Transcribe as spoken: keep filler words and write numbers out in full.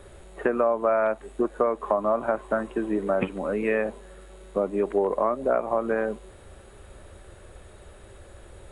تلاوت، دو تا کانال هستن که زیر مجموعه رادیو قرآن در حال